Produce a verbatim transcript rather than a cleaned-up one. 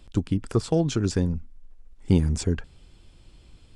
"To keep the soldiers in," he answered.